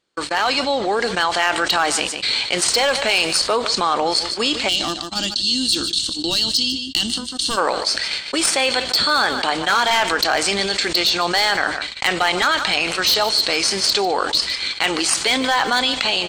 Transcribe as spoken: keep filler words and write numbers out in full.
For valuable word-of-mouth advertising. Instead of paying spokesmodels, we pay our product users for loyalty and for referrals. We save a ton by not advertising in the traditional manner and by not paying for shelf space in stores. And we spend that money paying